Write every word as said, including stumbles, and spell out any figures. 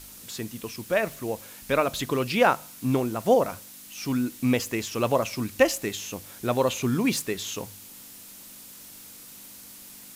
sentito superfluo, però la psicologia non lavora sul me stesso, lavora sul te stesso, lavora su lui stesso.